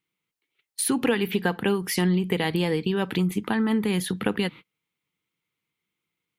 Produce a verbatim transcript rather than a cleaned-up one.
Su prolífica producción literaria deriva principalmente de su propia